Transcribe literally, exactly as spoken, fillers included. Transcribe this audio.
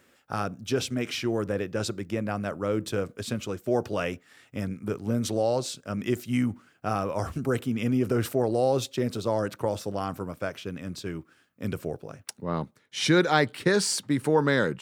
Uh, just make sure that it doesn't begin down that road to essentially foreplay and the Lynn's laws. Um, if you uh, are breaking any of those four laws, chances are it's crossed the line from affection into into foreplay. Wow. Should I kiss before marriage?